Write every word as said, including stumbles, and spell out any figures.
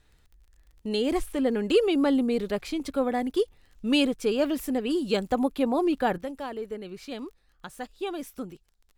నేరస్థుల నుండి మిమ్మల్ని మీరు రక్షించుకోవడానికి మీరు చేయవలసినవి ఎంత ముఖ్యమో మీకు అర్థం కాలేదనే విషయం అసహ్యమేస్తుంది.